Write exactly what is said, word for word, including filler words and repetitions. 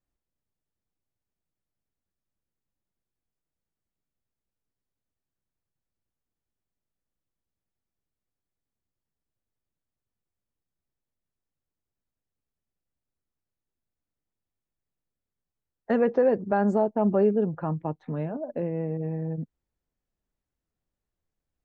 Evet, evet, ben zaten bayılırım kamp atmaya. Ee,